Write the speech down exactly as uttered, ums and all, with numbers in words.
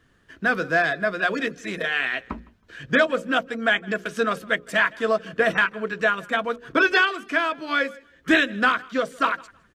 Never that, never that. We didn't see that. There was nothing magnificent or spectacular that happened with the Dallas Cowboys. But the Dallas Cowboys didn't knock your socks